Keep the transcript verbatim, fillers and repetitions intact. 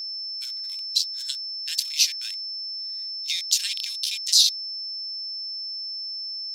Uber drivers. That's what you should be. You take your kid to school.